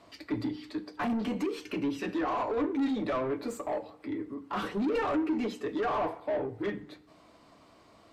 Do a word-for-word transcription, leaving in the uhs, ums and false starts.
gedichtet. Ein Gedicht gedichtet, ja, und Lieder wird es auch geben. Ach, Lieder und Gedichte? Ja, Frau Wind.